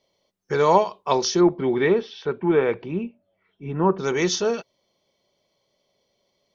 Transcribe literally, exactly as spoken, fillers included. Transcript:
Però el seu progrés s'atura aquí i no travessa